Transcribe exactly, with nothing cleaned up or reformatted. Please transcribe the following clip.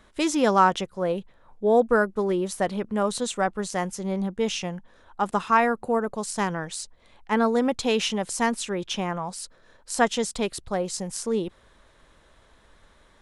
Physiologically, Wolberg believes that hypnosis represents an inhibition of the higher cortical centers and a limitation of sensory channels, such as takes place in sleep.